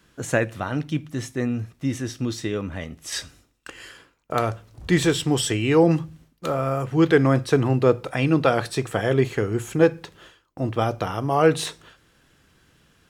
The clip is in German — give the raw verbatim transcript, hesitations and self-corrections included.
Seit wann gibt es denn dieses Museum, Heinz? Äh, dieses Museum äh, wurde neunzehnhunderteinundachtzig feierlich eröffnet und war damals